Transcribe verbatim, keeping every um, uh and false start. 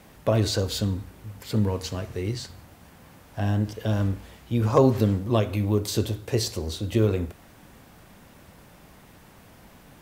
buy yourself some some rods like these, and um, you hold them like you would sort of pistols or dueling.